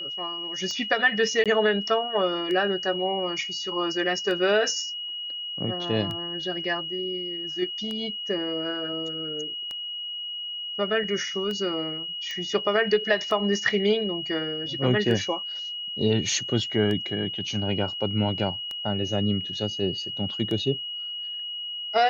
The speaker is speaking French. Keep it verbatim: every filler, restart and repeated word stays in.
Enfin, je suis pas mal de séries en même temps. Euh, là, notamment, euh, je suis sur euh, The Last of Us. Ok. Euh, j'ai regardé The Pitt. Euh, pas mal de choses. Euh, je suis sur pas mal de plateformes de streaming, donc euh, j'ai pas mal de Ok. choix. Et je suppose que, que, que tu ne regardes pas de manga. Enfin, les animes, tout ça, c'est, c'est ton truc aussi?